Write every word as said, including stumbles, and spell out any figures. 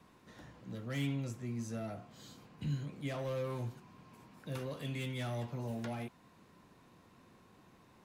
the rings, these uh, yellow, a little Indian yellow, put a little white.